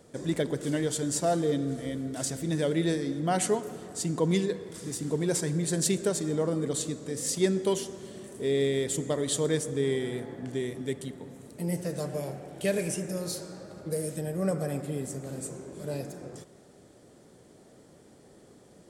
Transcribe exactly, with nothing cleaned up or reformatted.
Se aplica el cuestionario censal en, en, hacia fines de abril y mayo, cinco mil, de cinco mil a seis mil censistas y del orden de los setecientos eh, supervisores de, de, de equipo. En esta etapa, ¿qué requisitos debe tener uno para inscribirse para, eso, para esto?